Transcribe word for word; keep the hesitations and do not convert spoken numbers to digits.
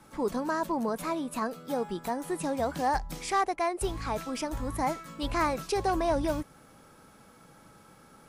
普通抹布摩擦力强，又比钢丝球柔和，刷得干净还不伤涂层。你看，这都没有用。